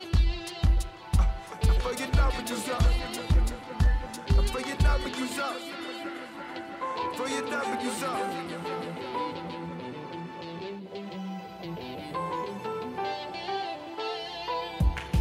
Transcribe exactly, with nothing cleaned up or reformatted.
Feuillet W-Saft, Feuillet W-Saft, Feuillet W-Saft.